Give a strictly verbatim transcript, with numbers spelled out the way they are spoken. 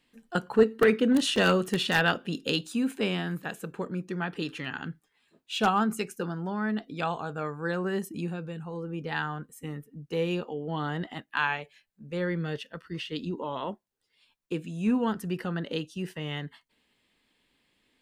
A quick break in the show to shout out the A Q fans that support me through my Patreon. Sean, Sixto, and Lauren, y'all are the realest. You have been holding me down since day one, and I very much appreciate you all. If you want to become an A Q fan,